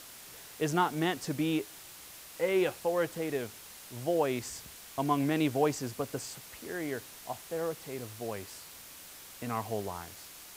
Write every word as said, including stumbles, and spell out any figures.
is not meant to be a authoritative voice among many voices, but the superior, authoritative voice in our whole lives.